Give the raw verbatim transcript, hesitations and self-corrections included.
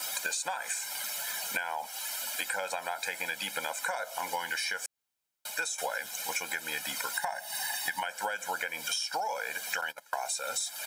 this knife. Now, because I'm not taking a deep enough cut, I'm going to shift this way, which will give me a deeper cut. If my threads were getting destroyed during the process,